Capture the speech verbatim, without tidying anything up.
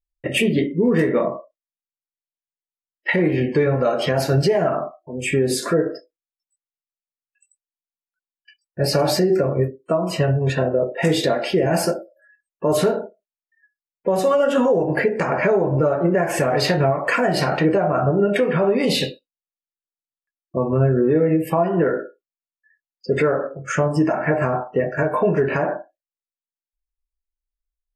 去引入这个配置对应的 T S 文件啊，我们去 script src 等于当前目前的 page.ts 保存。保存完了之后，我们可以打开我们的 index.H T M L 看一下这个代码能不能正常的运行。我们 review in Finder， 在这儿我们双击打开它，点开控制台。